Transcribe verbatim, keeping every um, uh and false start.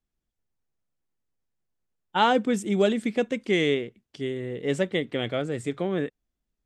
Ay, pues igual y fíjate que, que esa que, que me acabas de decir, ¿cómo me,